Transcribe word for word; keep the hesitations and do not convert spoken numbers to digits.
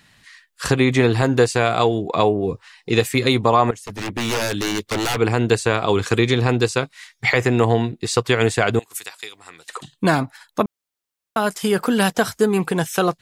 خريجين الهندسة أو أو إذا في أي برامج تدريبية لطلاب الهندسة أو لخريجين الهندسة بحيث أنهم يستطيعون يساعدونكم في تحقيق مهمتكم. نعم، طبعا هي كلها تخدم يمكن الثلاث